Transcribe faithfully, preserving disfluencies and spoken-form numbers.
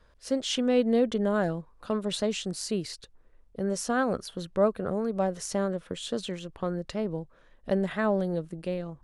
Since she made no denial, conversation ceased, and the silence was broken only by the sound of her scissors upon the table and the howling of the gale.